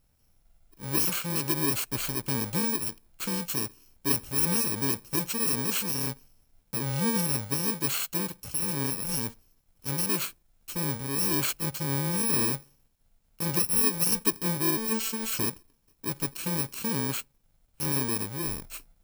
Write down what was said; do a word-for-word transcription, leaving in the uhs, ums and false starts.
watching a video specifically to do that, to be a planner or be a preacher or missionary, but you have a very distinct plan in your life, and that is to embrace and to know and get all wrapped up in relationship with the King of Kings and the Lord of Lords.